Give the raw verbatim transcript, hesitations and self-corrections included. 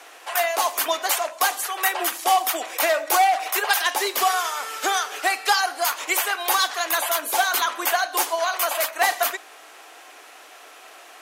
Muda só parte, sou mesmo fofo. Eu é, tira pra cativa. Recarga e se mata na sanzala. Cuidado com a alma secreta.